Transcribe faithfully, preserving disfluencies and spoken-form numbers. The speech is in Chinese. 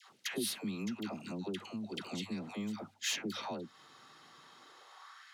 这次民主党能够通过同性恋婚姻法是靠